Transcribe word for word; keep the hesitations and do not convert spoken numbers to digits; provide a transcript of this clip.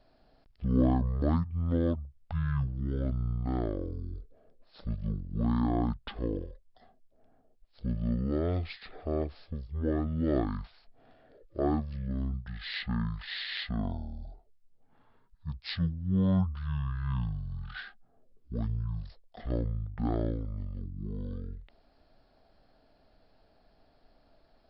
though I might not be one now for the way I talk. For the last half of my life, I've learned to say sir. It's a word you use when you've come down in the world.